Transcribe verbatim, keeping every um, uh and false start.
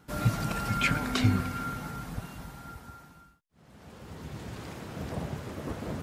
I think at the truck too.